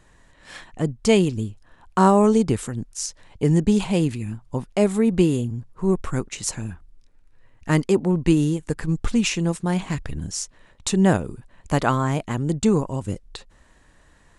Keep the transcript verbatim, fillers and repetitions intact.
A daily, hourly difference in the behaviour of every being who approaches her. And it will be the completion of my happiness to know that I am the doer of it.